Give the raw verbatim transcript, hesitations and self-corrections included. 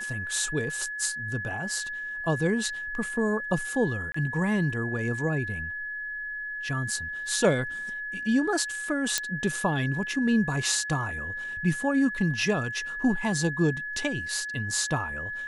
think Swift's the best. Others prefer a fuller and grander way of writing. Johnson. Sir, you must first define what you mean by style before you can judge who has a good taste in style.